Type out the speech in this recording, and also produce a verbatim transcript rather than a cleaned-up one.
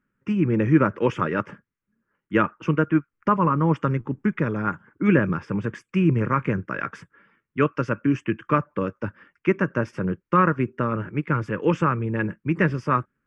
tiimiin ne hyvät osaajat ja sun täytyy tavallaan nousta niin kuin pykälää ylemmäs semmoiseksi tiimin rakentajaksi, jotta sä pystyt katsoa, että ketä tässä nyt tarvitaan, mikä on se osaaminen, miten sä saat